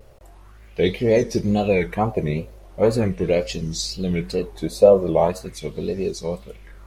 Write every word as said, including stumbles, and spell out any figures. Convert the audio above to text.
They created another company, Ozone Productions Limited, to sell the license of Olivia's author.